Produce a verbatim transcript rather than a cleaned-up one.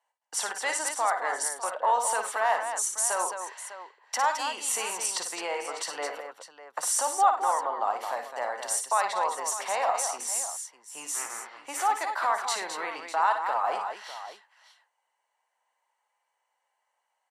sort of business partners, but also friends. So Tati seems to be able to live a somewhat normal life out there, despite all this chaos. He's he's he's like a cartoon, really bad guy.